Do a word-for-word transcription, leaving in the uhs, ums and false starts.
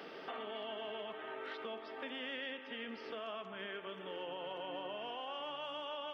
Что встретимся мы вновь.